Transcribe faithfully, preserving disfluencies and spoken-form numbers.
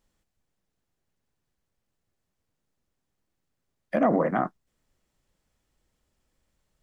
Era buena.